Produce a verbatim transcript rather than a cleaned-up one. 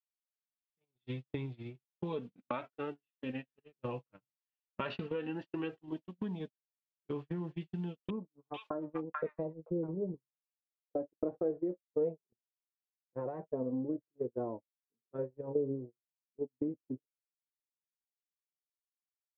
entendi, entendi. Pô, bacana, experiência legal, cara. Eu acho o violino um instrumento muito bonito. Eu vi um vídeo no YouTube, o rapaz ele tocava violino, só que pra fazer funk. Caraca, era muito legal. Fazia um, um beat